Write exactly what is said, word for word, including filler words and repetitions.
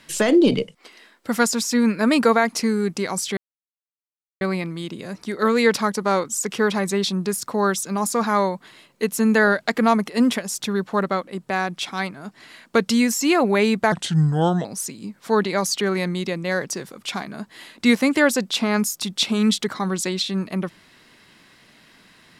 defended it. Professor Soon, let me go back to the Australian media. You earlier talked about securitization discourse and also how it's in their economic interest to report about a bad China. But do you see a way back to normalcy for the Australian media narrative of China? Do you think there's a chance to change the conversation and the